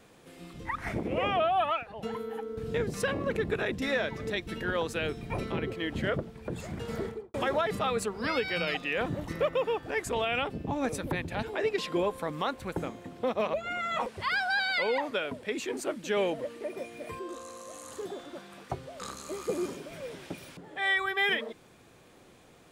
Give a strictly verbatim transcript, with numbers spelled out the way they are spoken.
It sounded like a good idea to take the girls out on a canoe trip. My wife thought it was a really good idea. Thanks, Alana. Oh, that's a fantastic. I think I should go out for a month with them. Yeah! Oh, the patience of Job. Hey, we made it.